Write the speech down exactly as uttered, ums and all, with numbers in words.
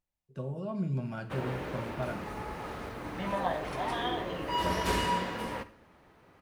Todo, mi mamá llevó todo para mí. Mi mamá es mamá y